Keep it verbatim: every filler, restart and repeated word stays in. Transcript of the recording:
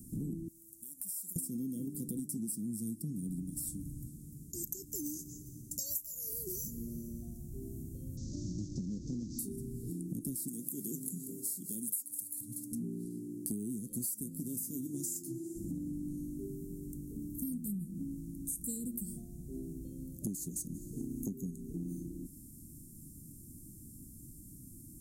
もう歴史がその名を語り継ぐ存在となりましょう。分かったわ。どうしたらいいの？あなたの魂、私の孤独を縛り付けてくれると契約してくださいました。ファントム、聞こえるか？ルシア様、ここに。